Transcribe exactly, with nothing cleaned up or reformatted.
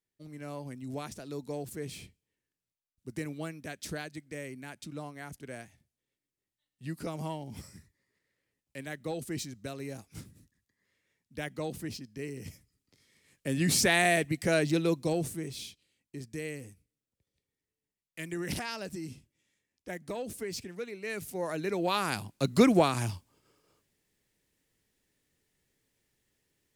you know, and you watch that little goldfish. But then one, that tragic day, not too long after that, you come home and that goldfish is belly up. That goldfish is dead. And you sad because your little goldfish is dead. And the reality, that goldfish can really live for a little while, a good while.